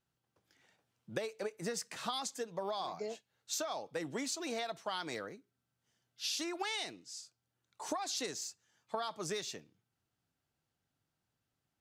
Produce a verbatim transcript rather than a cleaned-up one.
They I mean, just constant barrage. Okay. So they recently had a primary. She wins, crushes her opposition.